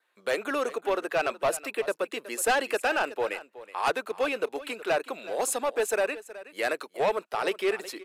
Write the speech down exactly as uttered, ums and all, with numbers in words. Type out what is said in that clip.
பெங்களூருக்கு போறதுக்கான பஸ் டிக்கெட்டை பத்தி விசாரிக்கத்தான் நான் போனேன். அதுக்கு போய் இந்த புக்கிங் கிளார்க் மோசமா பேசுறாரு. எனக்கு கோபம் தலைக்கேறிடுச்சு.